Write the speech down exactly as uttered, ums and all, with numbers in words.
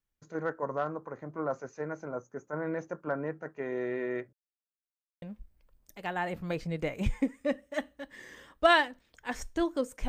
estoy recordando, por ejemplo, las escenas en las que están en este planeta que... I got a lot of information today. But I still was